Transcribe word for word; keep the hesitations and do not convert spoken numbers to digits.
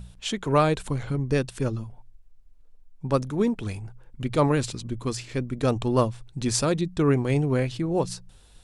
She cried for her bedfellow. But Gwynplaine, become restless because he had begun to laugh, decided to remain where he was.